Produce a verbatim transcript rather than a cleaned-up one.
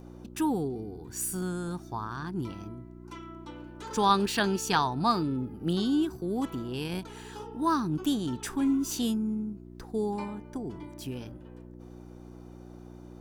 祝思华年。庄生晓梦迷蝴蝶，望帝春心托杜鹃。